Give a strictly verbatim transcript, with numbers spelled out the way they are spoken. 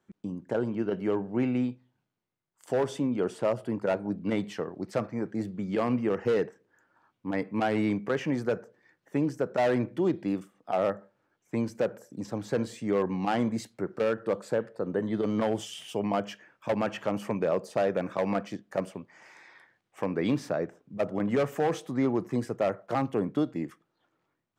in telling you that you're really forcing yourself to interact with nature, with something that is beyond your head. My, my impression is that things that are intuitive are things that, in some sense, your mind is prepared to accept, and then you don't know so much how much comes from the outside and how much it comes from, from the inside. But when you are forced to deal with things that are counterintuitive,